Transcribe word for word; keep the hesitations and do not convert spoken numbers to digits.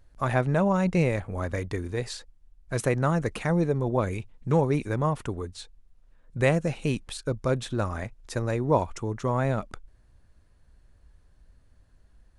I have no idea why they do this, as they neither carry them away nor eat them afterwards. There the heaps of buds lie till they rot or dry up.